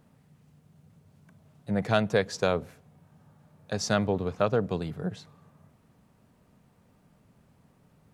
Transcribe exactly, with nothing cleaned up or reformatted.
in the context of assembled with other believers,